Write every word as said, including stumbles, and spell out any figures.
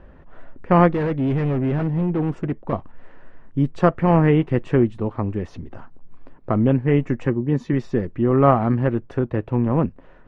평화계획 이행을 위한 행동 수립과 이 차 평화회의 개최 의지도 강조했습니다. 반면 회의 주최국인 스위스의 비올라 암헤르트 대통령은